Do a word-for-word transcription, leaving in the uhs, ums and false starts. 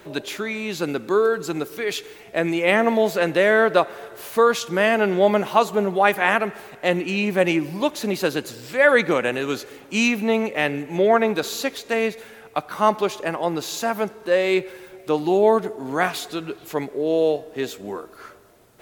the trees and the birds and the fish and the animals, and there the first man and woman, husband and wife, Adam and Eve, and he looks and he says, it's very good. And it was evening and morning, the six days accomplished, and on the seventh day the Lord rested from all his work.